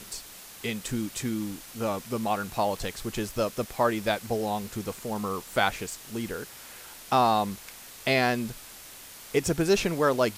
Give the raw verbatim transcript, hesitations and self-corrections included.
into to the the modern politics, which is the the party that belonged to the former fascist leader. Um, and it's a position where, like,